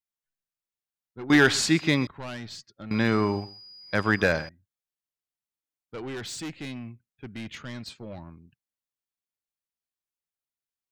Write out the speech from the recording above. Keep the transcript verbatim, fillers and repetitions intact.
that we are seeking Christ anew every day, that we are seeking to be transformed,